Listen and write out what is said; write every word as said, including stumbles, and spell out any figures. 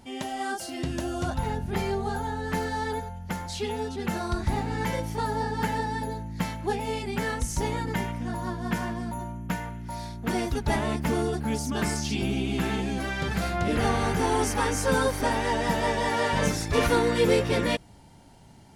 Hail to everyone, children all having fun, waiting on Santa to come, with a bag full of Christmas cheer. It all goes by so fast, if only we can make